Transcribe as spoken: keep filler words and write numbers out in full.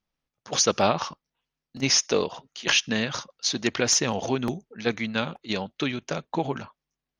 Pour sa part, Nestor Kirchner se déplaçait en Renault Laguna et en Toyota Corolla.